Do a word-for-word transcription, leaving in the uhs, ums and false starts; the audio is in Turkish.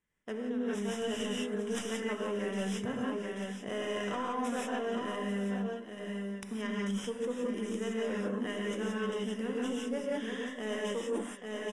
Evet, mesela ama yani çok çok ilgileniyorum. Çok çok